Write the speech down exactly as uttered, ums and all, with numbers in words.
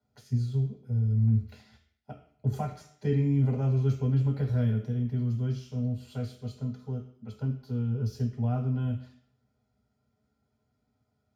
preciso. hum, ah, o facto de terem enverdado os dois pela mesma carreira, terem tido os dois um sucesso bastante, rela- bastante eh, acentuado na,